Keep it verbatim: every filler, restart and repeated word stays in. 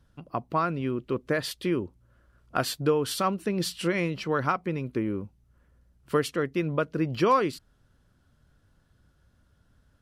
upon you to test you, as though something strange were happening to you. Verse thirteen, but rejoice